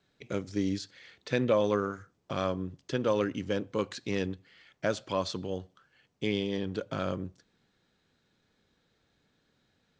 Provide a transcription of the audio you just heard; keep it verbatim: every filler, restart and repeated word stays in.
of these ten dollar um, ten dollar event books in as possible. And um,